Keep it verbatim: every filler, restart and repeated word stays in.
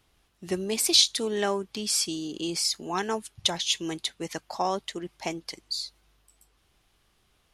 The message to Laodicea is one of judgment with a call to repentance.